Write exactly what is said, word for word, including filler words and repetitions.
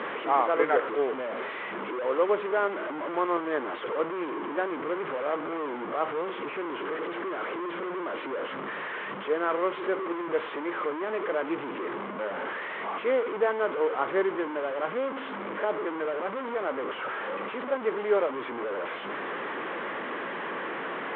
Α, πριν ακτού. Ο λόγος ήταν μόνο ένας, ότι ήταν η πρώτη φορά που η Πάφος είχε τους παίκτες στην αρχή της προετοιμασίας. Και ένα ρόστερ που την περσινή χρονιά κρατήθηκε. Και ήταν να αφαίρει τις μεταγραφές, κάποιες μεταγραφές για να παίξω. Και ήταν και γλυόρα τους οι μεταγραφές.